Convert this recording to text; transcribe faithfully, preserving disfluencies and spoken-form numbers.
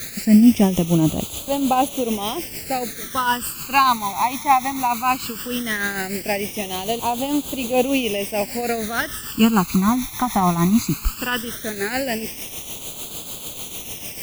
Să nu cealaltă bunătate. Avem basturma sau pastramă. Aici avem lavașul, pâinea tradițională. Avem frigăruile sau horovați. Iar la final, cafeaua la nisip. Tradițional, în